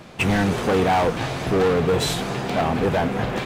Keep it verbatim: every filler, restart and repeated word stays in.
engineering played out for this um, event.